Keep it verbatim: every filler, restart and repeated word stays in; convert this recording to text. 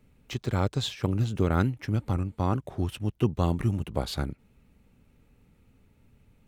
چِتھ راتس شوٚنگنس دوران چُھ مےٚ پنُن پان كھوژمُت تہٕ بامبریومُت باسان ۔